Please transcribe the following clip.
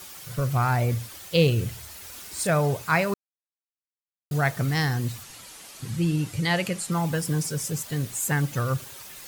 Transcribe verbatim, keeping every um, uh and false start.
provide aid. So I always recommend the Connecticut Small Business Assistance Center